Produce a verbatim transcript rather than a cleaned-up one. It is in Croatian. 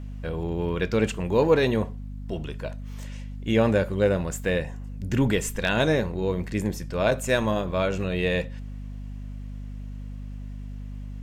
u retoričkom govorenju publika. I onda ako gledamo s te druge strane u ovim kriznim situacijama, važno je